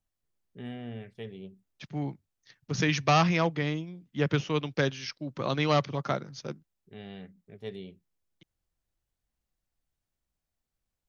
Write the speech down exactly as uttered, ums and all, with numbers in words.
Hum, entendi. Tipo, você esbarra em alguém e a pessoa não pede desculpa, ela nem olha pra tua cara, sabe? Hum, entendi.